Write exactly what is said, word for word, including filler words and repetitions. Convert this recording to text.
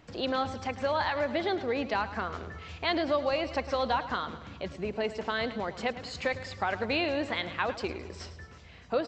Email us at Tekzilla at revision three dot com. And as always, Tekzilla dot com. It's the place to find more tips, tricks, product reviews, and how-tos.